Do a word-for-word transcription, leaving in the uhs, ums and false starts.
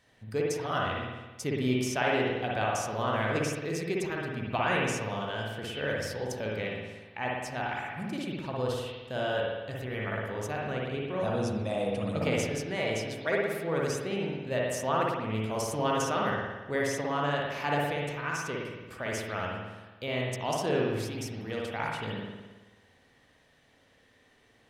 good time to be excited about Solana, or at least it's a good time to be buying Solana for sure, the Sol token. At uh, when did you publish the Ethereum article? Was that like April? That was May twenty twenty. Okay, so it's May. So it's right before this thing that Solana community calls Solana Summer, where Solana had a fantastic price run, and also we're seeing some real traction.